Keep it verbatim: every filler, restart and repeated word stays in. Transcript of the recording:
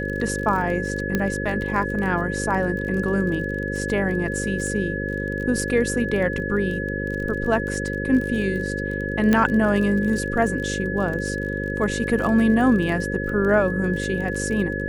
despised, and I spent half an hour silent and gloomy, staring at Cece, who scarcely dared to breathe, perplexed, confused, and not knowing in whose presence she was, for she could only know me as the Perrault whom she had seen at the